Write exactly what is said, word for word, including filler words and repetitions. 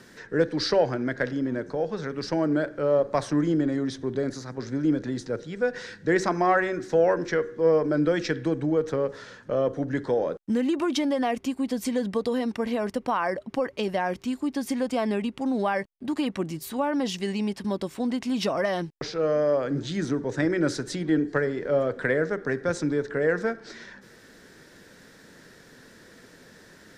retushohen me kalimin e kohës, retushohen me uh, pasurimin e jurisprudencës apo zhvillimet legislative, derisa marrin formë që uh, mendoj që do duhet të uh, publikohet. Në libër gjenden artikuj të cilët botohen për herë të parë, por edhe artikuj të cilët janë ripunuar, duke i përditësuar me zhvillimit më të fundit ligjore. Është uh, ngjizur, po themi, në secilin prej uh, krerëve, prej pesëmbëdhjetë krerëve,